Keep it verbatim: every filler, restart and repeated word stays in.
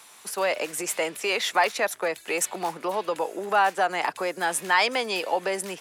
svojej existencie. Švajčiarsko je v prieskumoch dlhodobo uvádzané ako jedna z najmenej obéznych